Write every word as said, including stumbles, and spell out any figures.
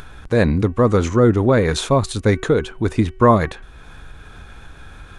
Then the brothers rode away as fast as they could with his bride.